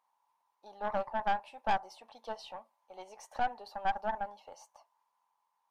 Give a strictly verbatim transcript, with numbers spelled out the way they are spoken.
Il l'aurait convaincu par des supplications et les extrêmes de son ardeur manifeste.